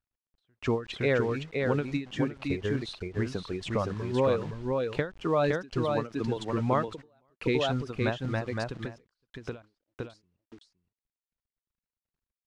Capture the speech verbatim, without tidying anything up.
George Airy, George Airy, one of the adjudicators, adjudicators recently Astronomer Royal, Royal, characterized, characterized it as one of the most remarkable applications of mathematics to physics.